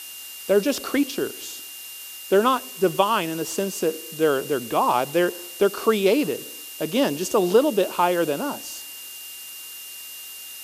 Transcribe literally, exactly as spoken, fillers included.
They're just creatures. They're not divine in the sense that they're, they're God. They're, they're created. Again, just a little bit higher than us.